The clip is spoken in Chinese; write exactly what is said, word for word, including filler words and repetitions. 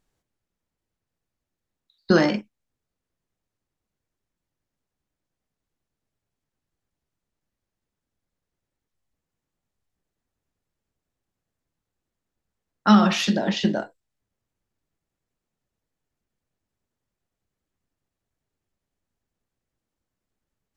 对，嗯，是的，是的，